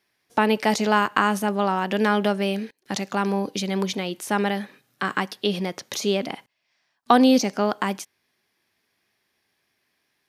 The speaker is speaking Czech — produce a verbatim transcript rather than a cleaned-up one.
Panikařila a zavolala Donaldovi a řekla mu, že nemůže najít Summer a ať i hned přijede. On jí řekl, ať